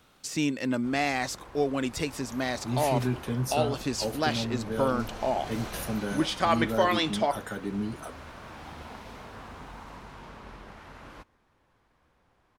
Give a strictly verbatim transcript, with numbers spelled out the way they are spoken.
seen in a mask, or when he takes his mask off, all of his flesh is burnt off. Which Todd McFarlane talked.